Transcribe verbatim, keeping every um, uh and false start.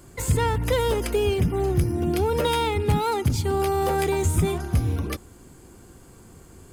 सकती हूँ नैना चोर से।